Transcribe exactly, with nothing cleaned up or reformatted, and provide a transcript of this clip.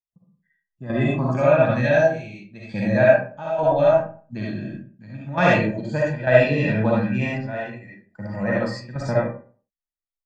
que había encontrado la manera de, de generar agua del, del mismo aire, porque tú sabes que el aire, bueno, el viento, el aire que, que nos rodea, el oxígeno está